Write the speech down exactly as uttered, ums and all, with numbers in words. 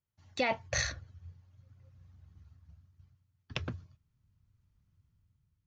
quatre